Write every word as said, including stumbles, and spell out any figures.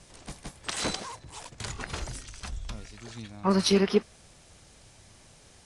Alta tiro aqui.